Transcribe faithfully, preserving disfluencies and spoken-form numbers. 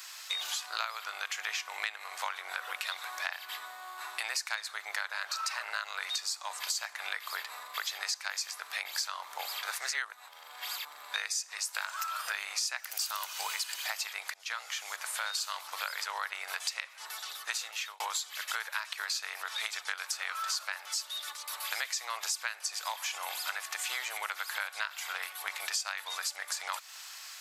is lower than the traditional minimum volume that we can pipette. In this case, we can go down to ten nanolitres of the second liquid, which in this case is the pink sample. The familiar with this is that the second sample is pipetted in conjunction with the first sample that is already in the tip. This ensures a good accuracy and repeatability of dispense. The mixing on dispense is optional, and if diffusion would have occurred naturally, we can disable this mixing option.